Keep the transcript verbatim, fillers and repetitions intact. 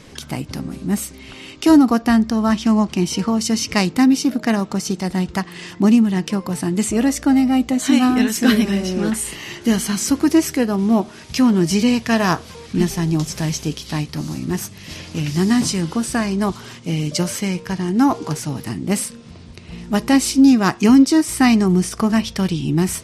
いきたいと思います。今日のご担当は兵庫県司法書士会伊丹支部からお越しいただいた森村京子さんです。よろしくお願いいたします。はい、よろしくお願いします。では早速ですけども、今日の事例から皆さんにお伝えしていきたいと思います。えー、ななじゅうごさいの、えー、女性からのご相談です。私にはよんじゅっさいの息子が一人います。